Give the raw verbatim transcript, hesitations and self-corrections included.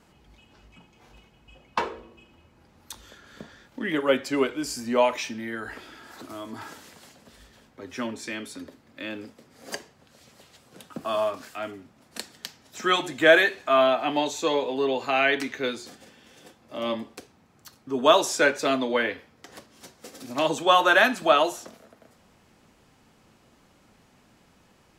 We're gonna get right to it. This is The Auctioneer um, by Joan Samson, and uh, I'm thrilled to get it. Uh, I'm also a little high because um, the Wells set's on the way. And all's well that ends well.